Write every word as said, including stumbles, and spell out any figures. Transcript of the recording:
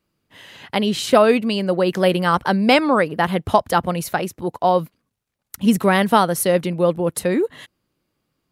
And he showed me in the week leading up a memory that had popped up on his Facebook of his grandfather served in World War Two.